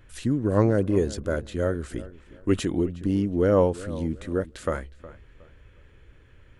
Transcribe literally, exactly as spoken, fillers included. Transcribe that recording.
few wrong ideas about geography, which it would be well for you to rectify.